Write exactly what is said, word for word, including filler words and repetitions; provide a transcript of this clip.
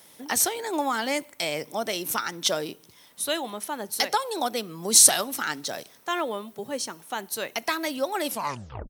啊，所以咧我話咧誒，我哋犯罪。所以我們犯了罪。當然我哋唔會想犯罪，當然我們不會想犯罪。但係如果我哋犯